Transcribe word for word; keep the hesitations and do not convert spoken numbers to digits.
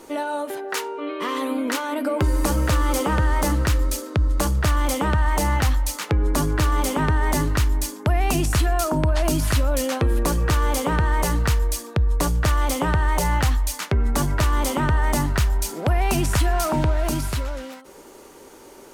Love, I don't wanna go. Waste your, waste your love. Waste your, waste your love.